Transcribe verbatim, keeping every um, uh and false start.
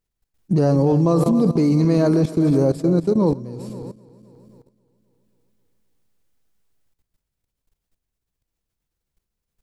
Yani olmazdım da beynime yerleştirirlerse neden olmayız?